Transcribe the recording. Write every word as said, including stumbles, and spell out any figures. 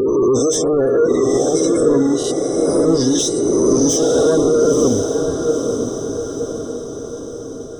Juste,